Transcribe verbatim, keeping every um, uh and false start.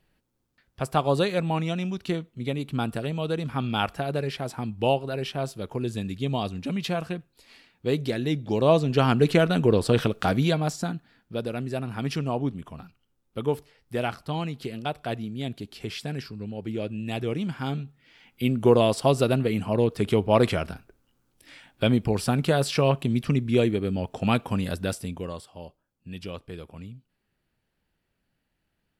پس تقاضای ارمانیان این بود که میگن یک منطقه ما داریم، هم مرتع درش هست، هم باغ درش هست و کل زندگی ما از اونجا میچرخه و یک گله گراز اونجا حمله کردن، گرازهای خیلی قوی هم هستن و دارن میزنن همه چیو نابود میکنن. و گفت درختانی که انقدر قدیمی ان که کشتنشون رو ما به یاد نداریم هم این گرازها زدن و اینها رو تکه و پاره کردند. و میپرسن که از شاه که میتونی بیای و به ما کمک کنی از دست این گرازها نجات پیدا کنیم؟